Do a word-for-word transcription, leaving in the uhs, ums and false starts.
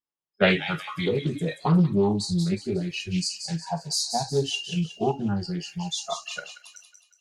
They have created their own rules and regulations and have established an organizational structure.